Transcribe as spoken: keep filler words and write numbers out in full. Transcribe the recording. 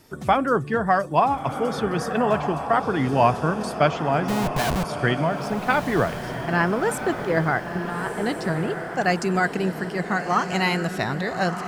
Founder of Gearhart Law, a full-service intellectual property law firm specializing in patents, trademarks, and copyrights. And I'm Elizabeth Gearhart, not an attorney, but I do marketing for Gearhart Law, and I am the founder of